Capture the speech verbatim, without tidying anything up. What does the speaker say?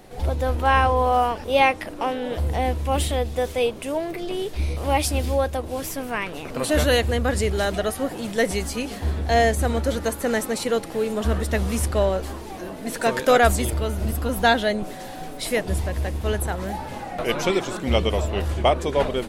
Podobało, jak on poszedł do tej dżungli. Właśnie było to głosowanie. Myślę, że jak najbardziej dla dorosłych i dla dzieci. Samo to, że ta scena jest na środku i można być tak blisko, blisko aktora, blisko, blisko zdarzeń. Świetny spektakl, polecamy. Przede wszystkim dla dorosłych. Bardzo dobry,